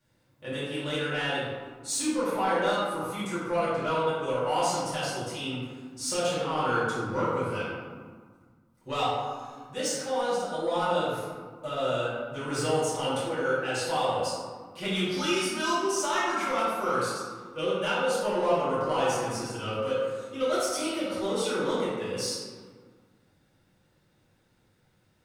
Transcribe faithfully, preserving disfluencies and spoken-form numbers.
And then he later added, super fired up for future product development with our awesome Tesla team. Such an honor to work with them. Well, this caused a lot of uh, the results on Twitter as follows. Can you please build the Cybertruck first? That was what a lot of the replies consisted of. But, you know, let's take a closer look at this.